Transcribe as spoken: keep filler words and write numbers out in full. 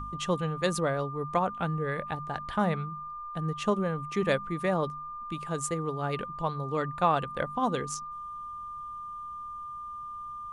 The children of Israel were brought under at that time, and the children of Judah prevailed because they relied upon the Lord God of their fathers.